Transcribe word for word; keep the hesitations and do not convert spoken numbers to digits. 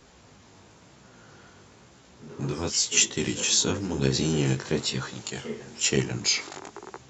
двадцать четыре часа в магазине электротехники челлендж